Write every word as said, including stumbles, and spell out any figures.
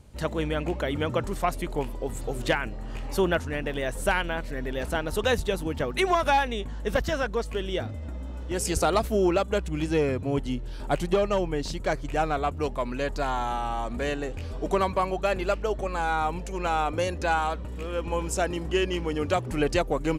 itakuwa imeanguka imeanguka tu first week of of, of Jan. So na tunaendelea sana tunaendelea sana. So guys, just watch out. Hii mwaka yani itacheza gospel year. Yes yes, alafu labda tuulize Moji. Hatujaona umeshika kijana labda ukamleta mbele. Uko na mpango gani? Labda uko na mtu na mentor, msanii mgeni mwenye unataka kutuletea kwa game